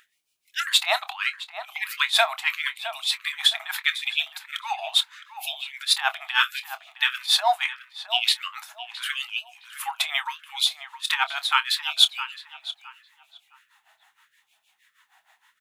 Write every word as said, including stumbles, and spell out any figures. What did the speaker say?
Understandably, understandably so, taking a so significant goals, the stabbing death, stabbing death in Sylvia, last month, the fourteen-year-old was stabbed outside his house.